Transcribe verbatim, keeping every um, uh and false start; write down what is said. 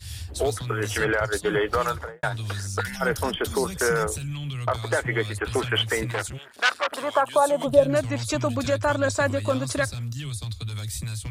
optsprezece miliarde de lei doar în trei ani. Care sunt și surse, ar putea fi găsite surse științe. Dar potrivit actuale guvernări, deficitul bugetar lăsat de conducerea